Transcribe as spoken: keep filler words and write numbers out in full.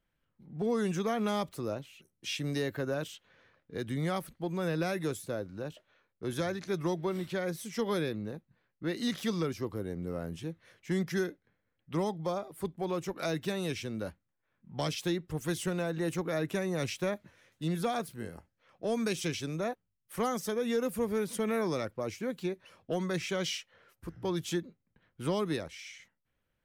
Bu oyuncular ne yaptılar şimdiye kadar? E, dünya futboluna neler gösterdiler? Özellikle Drogba'nın hikayesi çok önemli. Ve ilk yılları çok önemli bence. Çünkü Drogba futbola çok erken yaşında başlayıp profesyonelliğe çok erken yaşta imza atmıyor. on beş yaşında Fransa'da yarı profesyonel olarak başlıyor ki on beş yaş futbol için zor bir yaş.